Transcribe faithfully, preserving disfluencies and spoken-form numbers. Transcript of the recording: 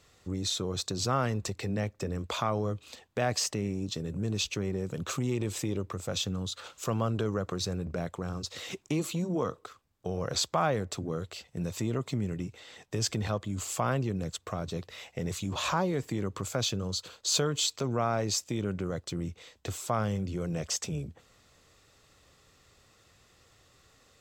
resource designed to connect and empower backstage and administrative and creative theater professionals from underrepresented backgrounds. If you work or aspire to work in the theater community, this can help you find your next project. And if you hire theater professionals, search the Rise Theater Directory to find your next team.